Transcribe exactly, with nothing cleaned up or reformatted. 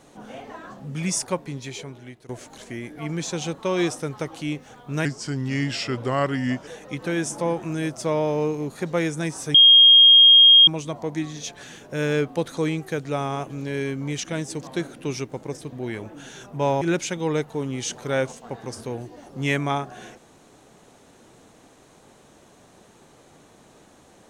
blisko pięćdziesiąt litrów krwi i myślę, że to jest ten taki najcenniejszy dar i, i to jest to, co chyba jest najcenniejsze, można powiedzieć, pod choinkę dla mieszkańców, tych, którzy po prostu boją, bo lepszego leku niż krew po prostu nie ma.